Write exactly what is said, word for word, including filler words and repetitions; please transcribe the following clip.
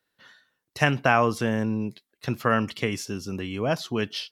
ten thousand confirmed cases in the U S, which